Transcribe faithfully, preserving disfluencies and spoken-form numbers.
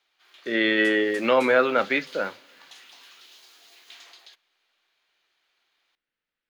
Eh, no, ¿me das una pista?